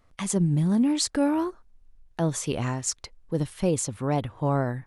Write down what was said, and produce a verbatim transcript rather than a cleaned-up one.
As a milliner's girl? Elsie asked, with a face of red horror.